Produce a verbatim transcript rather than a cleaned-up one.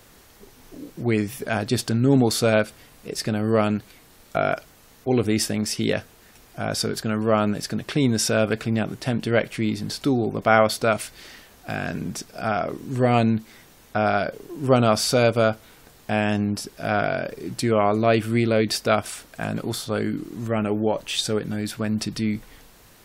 with uh, just a normal serve, it's going to run uh, all of these things here. Uh, so it's going to run, it's going to clean the server, clean out the temp directories, install all the Bower stuff, and uh, run uh, run our server, and uh, do our live reload stuff, and also run a watch so it knows when to do